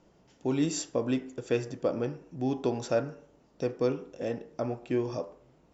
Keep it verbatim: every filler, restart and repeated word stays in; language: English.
Police Public Affairs department Boo Tong San Temple and Ang Mo Kio Hub